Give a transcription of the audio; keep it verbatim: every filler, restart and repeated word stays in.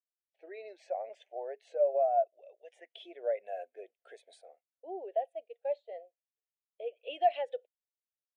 three new songs for it, so, uh, what's the key to writing a good Christmas song? Ooh, that's a good question. It either has to